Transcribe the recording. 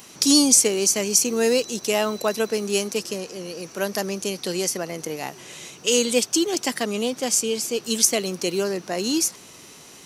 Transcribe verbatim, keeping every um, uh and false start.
quince de esas diecinueve y quedaron cuatro pendientes que eh, prontamente en estos días se van a entregar. El destino de estas camionetas es irse, irse al interior del país.